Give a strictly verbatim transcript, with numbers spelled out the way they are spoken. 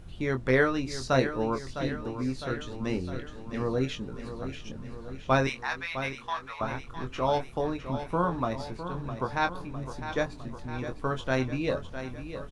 here barely cite or repeat the researches made in relation to this question by the Abbé de Condillac, which all fully confirm my system and perhaps even suggested to me the first idea.